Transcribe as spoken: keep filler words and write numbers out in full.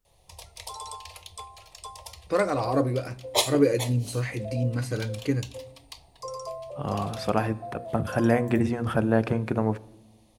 اتفرج على عربي بقى، عربي قديم، صلاح الدين مثلا كده. اه صراحة، طب ما نخليها انجليزي ونخليها كان كده.